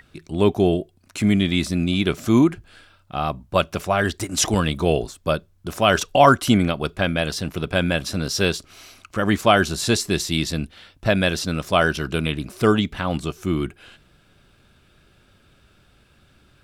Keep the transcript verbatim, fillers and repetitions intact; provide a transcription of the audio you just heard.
local communities in need of food, uh, but the Flyers didn't score any goals. But the Flyers are teaming up with Penn Medicine for the Penn Medicine Assist. For every Flyers assist this season, Penn Medicine and the Flyers are donating thirty pounds of food